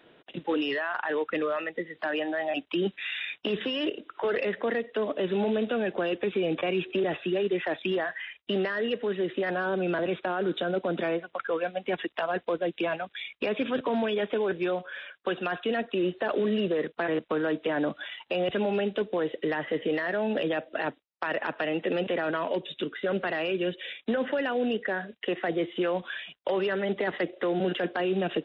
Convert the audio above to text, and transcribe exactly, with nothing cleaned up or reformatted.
impunidad, algo que nuevamente se está viendo en Haití. Y sí, es correcto, es un momento en el cual el presidente Aristide hacía y deshacía y nadie pues decía nada. Mi madre estaba luchando contra eso porque obviamente afectaba al pueblo haitiano, y así fue como ella se volvió pues más que una activista, un líder para el pueblo haitiano. En ese momento pues la asesinaron, ella aparentemente era una obstrucción para ellos. No fue la única que falleció, obviamente afectó mucho al país, me afectó